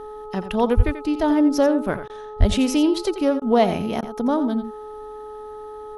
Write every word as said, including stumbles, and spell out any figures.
I've told her fifty times over, and she seems to give way at the moment.